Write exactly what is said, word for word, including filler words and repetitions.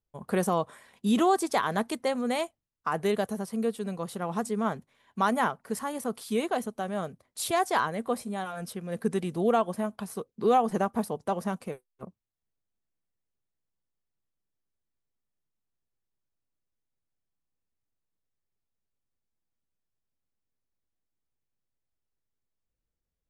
어, 그래서 이루어지지 않았기 때문에 아들 같아서 챙겨주는 것이라고 하지만 만약 그 사이에서 기회가 있었다면 취하지 않을 것이냐라는 질문에 그들이 노라고 생각할 수, 노라고 대답할 수 없다고 생각해요.